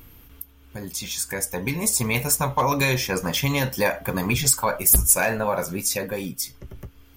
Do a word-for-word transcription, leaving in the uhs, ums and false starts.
Политическая стабильность имеет основополагающее значение для экономического и социального развития Гаити.